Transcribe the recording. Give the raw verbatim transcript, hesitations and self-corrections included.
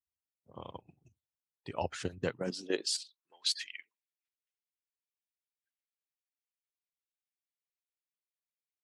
um, the option that resonates most to you.